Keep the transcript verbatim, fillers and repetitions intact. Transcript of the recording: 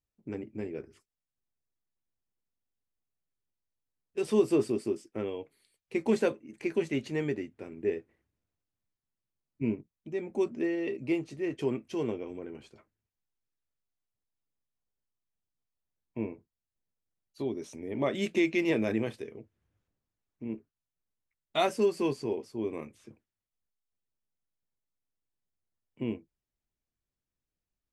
何、何がですか？いやそうそうそうそうです。あの、結婚した、結婚していちねんめで行ったんで、うん。で、向こうで、現地で長、長男が生まれました。うん。そうですね。まあ、いい経験にはなりましたよ。うん。あ、そうそうそう、そうなんですよ。うん。